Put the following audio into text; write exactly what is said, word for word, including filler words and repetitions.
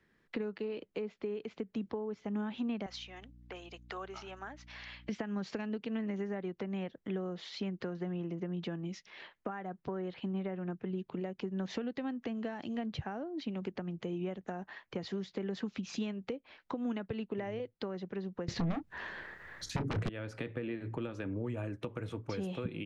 Creo que este, este tipo o esta nueva generación de directores y demás están mostrando que no es necesario tener los cientos de miles de millones para poder generar una película que no solo te mantenga enganchado, sino que también te divierta, te asuste lo suficiente como una película de todo ese presupuesto, ¿no? Sí, porque ya ves que hay películas de muy alto presupuesto Sí. y